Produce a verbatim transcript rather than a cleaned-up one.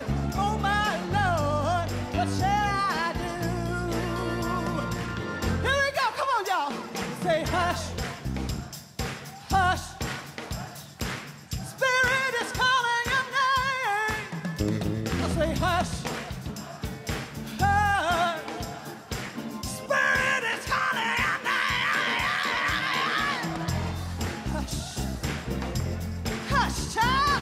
Oh my Lord, what shall I do? Here we go, come on y'all. Say hush, hush. Spirit is calling your name. I say hush, hush. Spirit is calling your name. Hush, hush, child.